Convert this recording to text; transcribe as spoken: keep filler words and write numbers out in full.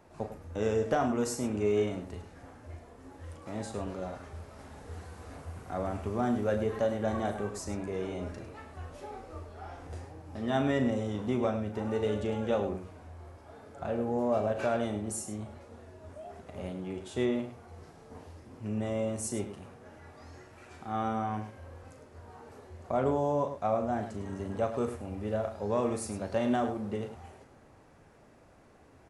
Tambula osinga ey'ente ensonga abantu bangi bagyetanira nnyo ate okusinga ey'ente. Ennyama eno eriibwa mu mitendera egy'enjawulo. Waliwo abatwala embisi, enjuki n'ensiike. Waliwo abaga nti nze nja kwefumbira oba oluusi nga talina budde